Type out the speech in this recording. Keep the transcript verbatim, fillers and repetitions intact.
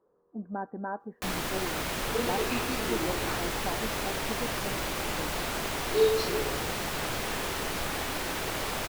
und mathematischen Modellen lassen sich jedoch als gleichzeitige Trends.